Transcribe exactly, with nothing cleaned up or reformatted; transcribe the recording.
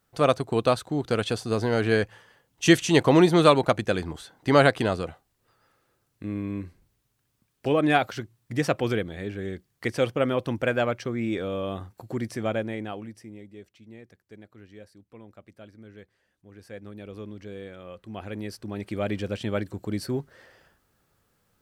Otvára takú otázku, ktorá často zaznieva, že či je v Číne komunizmus alebo kapitalizmus. Ty máš aký názor? Mm, podľa mňa, akože, kde sa pozrieme, hej, že keď sa rozprávame o tom predávačovi uh, kukurici varenej na ulici niekde v Číne, tak ten akože žije asi v úplnom kapitalizme, že môže sa jednoho dňa rozhodnúť, že uh, tu má hrniec, tu má nejaký varič a začne variť kukuricu.